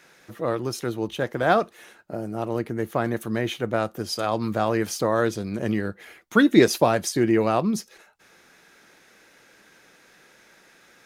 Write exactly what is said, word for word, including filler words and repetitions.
our listeners will check it out. Uh, not only can they find information about this album, Valley of Stars, and, and your previous five studio albums,